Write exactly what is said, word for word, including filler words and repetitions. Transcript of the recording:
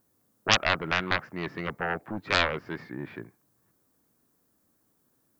What are the landmarks near Singapore Foochow Association?